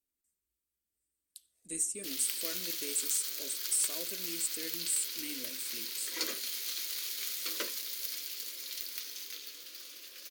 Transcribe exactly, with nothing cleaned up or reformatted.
These units formed the basis of Southeastern's mainland fleet.